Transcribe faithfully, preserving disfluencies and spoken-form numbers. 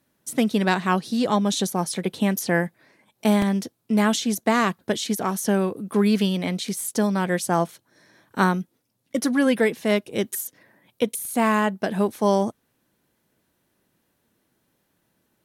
thinking about how he almost just lost her to cancer, and now she's back, but she's also grieving and she's still not herself. Um, it's a really great fic. It's it's sad but hopeful.